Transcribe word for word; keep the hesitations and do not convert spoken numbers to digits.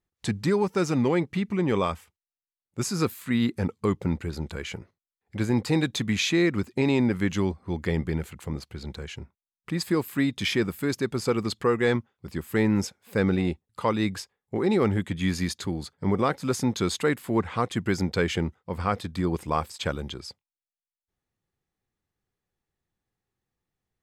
to deal with those annoying people in your life. This is a free and open presentation. It is intended to be shared with any individual who will gain benefit from this presentation. Please feel free to share the first episode of this program with your friends, family, colleagues, or anyone who could use these tools and would like to listen to a straightforward how-to presentation of how to deal with life's challenges.